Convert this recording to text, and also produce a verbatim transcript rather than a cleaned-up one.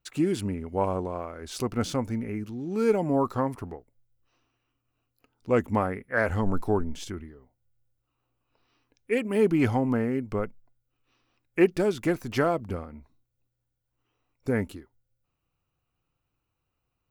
Excuse me while I slip into something a little more comfortable, like my at-home recording studio. It may be homemade, but it does get the job done. Thank you.